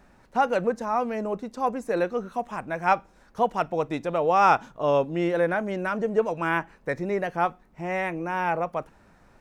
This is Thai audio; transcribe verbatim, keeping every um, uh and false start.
ถ้าเกิดมื้อเช้าเมนูที่ชอบพิเศษเลยก็คือข้าวผัดนะครับข้าวผัดปกติจะแบบว่าเอ่อมีอะไรนะมีน้ำเยิ้มๆออกมาแต่ที่นี่นะครับแห้งน่ารับประทาน